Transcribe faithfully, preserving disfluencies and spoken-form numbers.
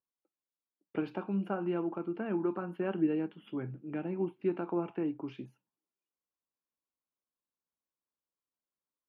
Prestakuntza-aldia bukatuta Europan zehar bidaiatu zuen, garai guztietako artea ikusiz.